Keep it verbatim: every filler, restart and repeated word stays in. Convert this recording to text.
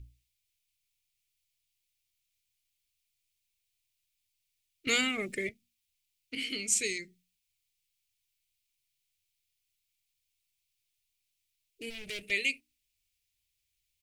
Ah, ok. Sí. Mm, De peli.